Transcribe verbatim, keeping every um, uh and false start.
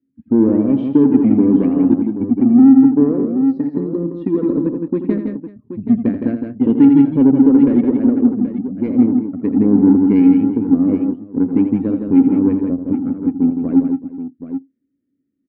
For Ashford, if you were around, if you want to move the ball a second or two a little bit quicker, would be better. So I think he's probably got a very good, I know he's getting a bit more run of games as well, but I think he's at a point now where he's got to be right.